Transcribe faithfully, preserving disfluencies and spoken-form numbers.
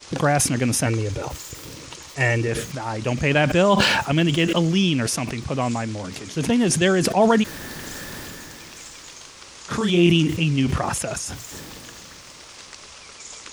the grass and they're going to send me a bill. And if I don't pay that bill, I'm going to get a lien or something put on my mortgage. The thing is, there is already creating a new process.